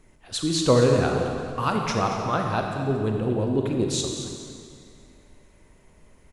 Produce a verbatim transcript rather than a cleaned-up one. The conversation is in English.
As we started out, I dropped my hat from the window while looking at something.